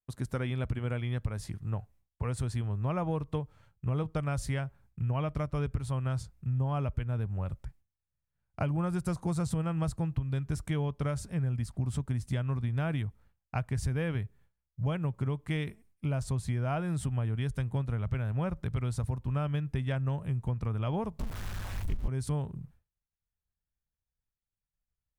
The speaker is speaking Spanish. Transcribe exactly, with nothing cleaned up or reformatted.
Tenemos que estar ahí en la primera línea para decir no. Por eso decimos no al aborto, no a la eutanasia, no a la trata de personas, no a la pena de muerte. Algunas de estas cosas suenan más contundentes que otras en el discurso cristiano ordinario. ¿A qué se debe? Bueno, creo que la sociedad en su mayoría está en contra de la pena de muerte, pero desafortunadamente ya no en contra del aborto. Y por eso